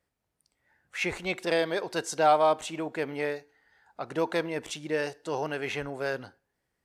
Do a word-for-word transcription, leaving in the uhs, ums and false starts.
Všichni, které mi Otec dává, přijdou ke mně, a kdo ke mně přijde, toho nevyženu ven.